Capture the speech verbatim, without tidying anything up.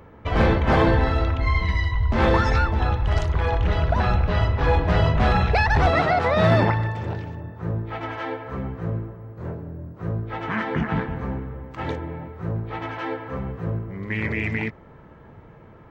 Me, me, me.